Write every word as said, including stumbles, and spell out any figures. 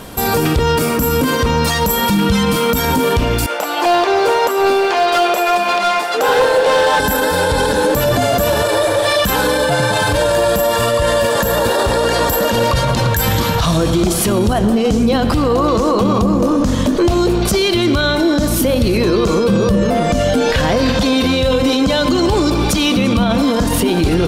어디서 왔느냐고 묻지를 마세요. 갈 길이 어디냐고 묻지를 마세요.